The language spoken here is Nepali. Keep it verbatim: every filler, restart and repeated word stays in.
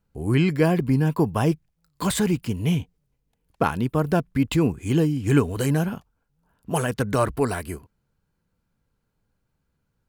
व्हिल गार्ड बिनाको बाइक कसरी किन्ने? पानी पर्दा पिठ्युँ हिलैहिलो हुँदैन र? मलाई त डर पो लाग्यो।